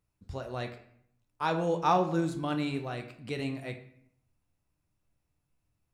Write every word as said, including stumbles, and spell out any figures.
play. Like I will, I'll lose money like getting a